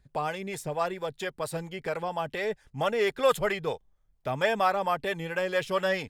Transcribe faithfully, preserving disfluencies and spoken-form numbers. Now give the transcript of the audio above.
પાણીની સવારી વચ્ચે પસંદગી કરવા માટે મને એકલો છોડી દો. તમે મારા માટે નિર્ણય લેશો નહીં.